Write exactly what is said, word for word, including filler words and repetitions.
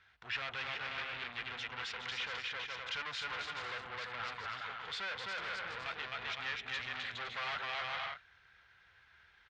Požádají někdo někdo se přišel přenosnost volebního. To se vlastně na něžně v těch volbách